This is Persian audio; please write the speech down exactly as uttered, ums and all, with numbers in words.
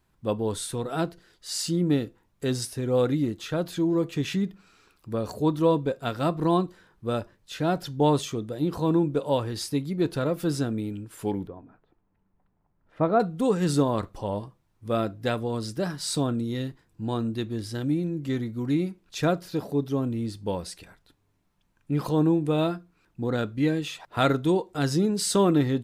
و با سرعت سیم اضطراری چتر او را کشید و خود را به عقب راند و چتر باز شد و این خانم به آهستگی به طرف زمین فرود آمد. فقط دو هزار پا و دوازده ثانیه مانده به زمین گریگوری چتر خود را نیز باز کرد. این خانم و مربیش هر دو از این سانحه